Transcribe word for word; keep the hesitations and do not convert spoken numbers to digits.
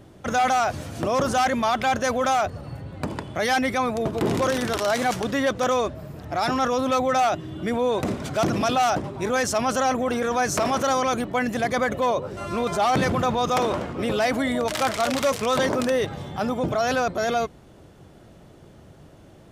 దాడ నోరు జారి మాట్లాడితే కూడా ప్రజానీకం ఒక్కొక్కరు తగిన బుద్ధి చెప్తారు. రానున్న రోజుల్లో కూడా నువ్వు గత మళ్ళా ఇరవై సంవత్సరాలు కూడా ఇరవై సంవత్సరాల వరకు ఇప్పటి నుంచి లెక్క పెట్టుకో, నువ్వు జాగ లేకుండా పోతావు, నీ లైఫ్ ఈ ఒక్క టర్మ్తో క్లోజ్ అవుతుంది. అందుకు ప్రజల ప్రజల